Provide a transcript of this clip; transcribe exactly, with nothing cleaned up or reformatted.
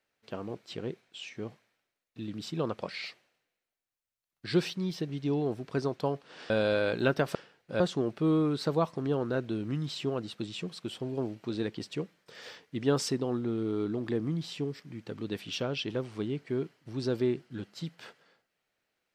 carrément tirer sur les missiles en approche. Je finis cette vidéo en vous présentant euh, l'interface où on peut savoir combien on a de munitions à disposition, parce que souvent vous vous posez la question. Eh bien, c'est dans le, l'onglet munitions du tableau d'affichage, et là vous voyez que vous avez le type